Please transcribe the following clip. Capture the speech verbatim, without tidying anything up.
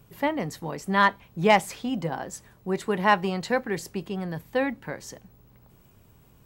defendant's voice, not yes, he does, which would have the interpreter speaking in the third person.